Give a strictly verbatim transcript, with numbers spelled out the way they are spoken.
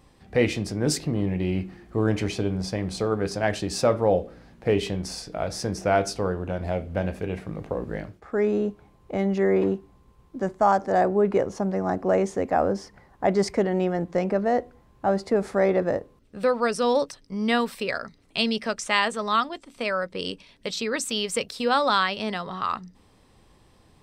patients in this community who are interested in the same service, and actually several patients uh, since that story were done have benefited from the program. Pre-injury, the thought that I would get something like LASIK, I was, I just couldn't even think of it. I was too afraid of it. The result, no fear. Amy Cook says, along with the therapy that she receives at Q L I in Omaha.